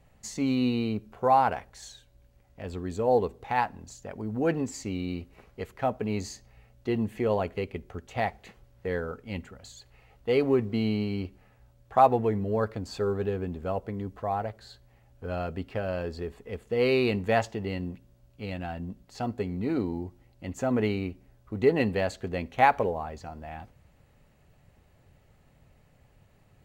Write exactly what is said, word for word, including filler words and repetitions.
see products as a result of patents that we wouldn't see if companies didn't feel like they could protect their interests. They would be probably more conservative in developing new products uh, because if, if they invested in, in a, something new and somebody who didn't invest could then capitalize on that,